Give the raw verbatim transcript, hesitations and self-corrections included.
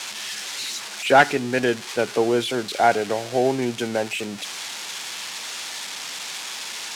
Jack admitted that the Wizards added a whole new dimension to